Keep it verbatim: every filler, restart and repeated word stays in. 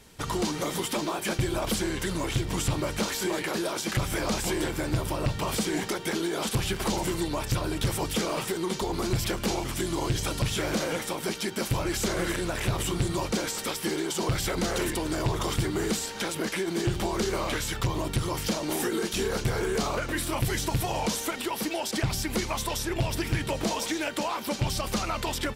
Να δουν στα μάτια τη λάψη, την οργή που σαν μεταξύ μ' αγκαλιάζει κάθε άση. Ποτέ δεν έβαλα παύση, ούτε τελεία στο hip hop. Δίνουν ματσάλι και φωτιά, δίνουν κόμενες και pop. Δίνω ίστα το χέρι, θα δεκείτε φαρισέ. Μέχρι να κλάψουν οι νότες, τα στηρίζω ες εμ έι. Και αυτό είναι όρκος τιμής, κι ας με κρίνει η πορεία. Και σηκώνω τη γροθιά μου, φιλική εταιρεία. Επιστροφή στο φως, φεύγει ο θυμός και ασυμβίβαστος σειρμός. Δείχνει το πώς, είναι το άνθρωπος αθάνατος και